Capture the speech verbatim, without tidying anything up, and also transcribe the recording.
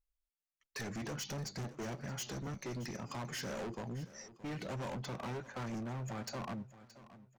Der Widerstand der Berberstämme gegen die arabische Eroberung hielt aber unter al-Kahina weiter an.